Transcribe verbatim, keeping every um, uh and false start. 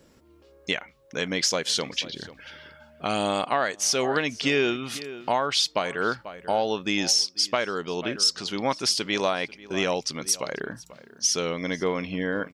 Yeah, it makes life so much easier. Uh, all right, so we're going to give our spider all of these spider abilities because we want this to be like the ultimate spider. So I'm going to go in here